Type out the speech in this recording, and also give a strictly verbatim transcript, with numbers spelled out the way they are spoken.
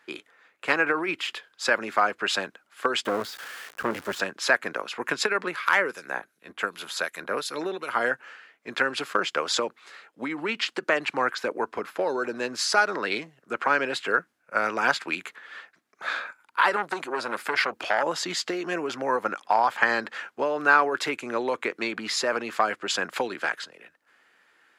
Canada reached seventy-five percent first dose, twenty percent second dose. We're considerably higher than that in terms of second dose, and a little bit higher in terms of first dose. So we reached the benchmarks that were put forward, and then suddenly the Prime Minister uh, last week, I don't think it was an official policy statement. It was more of an offhand, well, now we're taking a look at maybe seventy-five percent fully vaccinated.